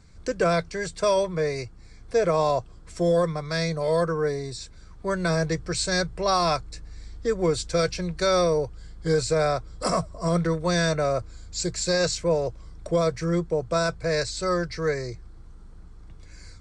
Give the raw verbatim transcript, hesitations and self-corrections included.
The doctors told me that all four of my main arteries were ninety percent blocked. It was touch and go as I underwent a successful quadruple bypass surgery.